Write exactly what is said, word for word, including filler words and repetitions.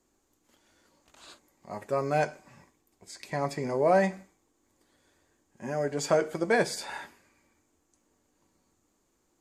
I've done that. It's counting away. And we just hope for the best.